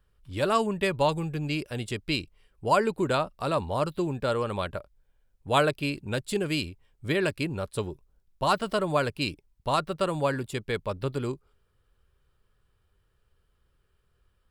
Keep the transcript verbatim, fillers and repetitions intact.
ఎలా ఉంటే బాగుంటుంది అని చెప్పి వాళ్ళు కూడా అలా మారుతూ ఉంటారు అనమాట. వాళ్ళకి నచ్చినవి వీళ్ళకి నచ్చవు. పాతతరం వాళ్ళకి పాతతరం వాళ్ళు చెప్పే పద్ధతులు